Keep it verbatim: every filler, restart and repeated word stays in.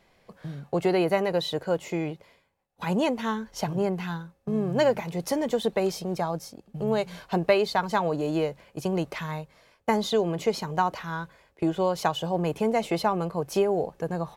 嗯，我觉得也在那个时刻去怀念他，想念他，嗯，那个感觉真的就是悲心交集，因为很悲伤，像我爷爷已经离开，但是我们却想到他，比如说小时候每天在学校门口接我的那个